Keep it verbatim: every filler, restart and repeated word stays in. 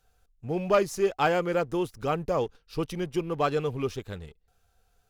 মুম্বই সে আয়া মেরা দোস্ত গানটাও সচিনের জন্য বাজানো হল সেখানে